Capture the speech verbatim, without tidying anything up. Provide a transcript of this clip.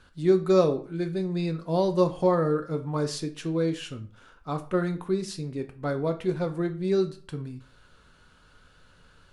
You go, leaving me in all the horror of my situation, after increasing it by what you have revealed to me.